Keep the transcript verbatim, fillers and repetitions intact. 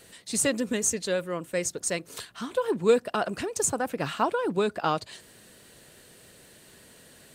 She sent a message over on Facebook saying, how do I work out? I'm coming to South Africa. How do I work out